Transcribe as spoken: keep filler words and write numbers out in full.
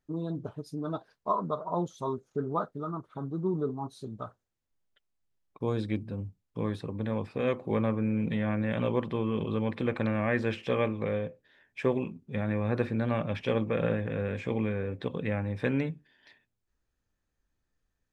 بحيث ان انا اقدر اوصل في الوقت اللي انا محدده للمنصب ده. كويس جدا، كويس، ربنا يوفقك. وانا بن يعني انا برضو زي ما قلت لك انا عايز اشتغل آه، شغل يعني، وهدفي ان انا اشتغل بقى آه، شغل تق- يعني فني.